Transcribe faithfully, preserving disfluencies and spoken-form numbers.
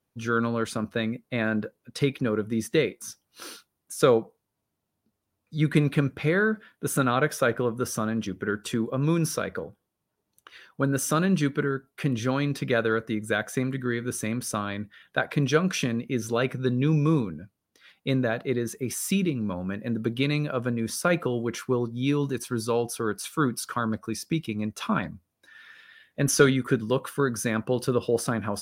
journal or something and take note of these dates. So you can compare the synodic cycle of the sun and Jupiter to a moon cycle. When the sun and Jupiter conjoin together at the exact same degree of the same sign, that conjunction is like the new moon in that it is a seeding moment and the beginning of a new cycle, which will yield its results or its fruits, karmically speaking, in time. And so you could look, for example, to the whole sign house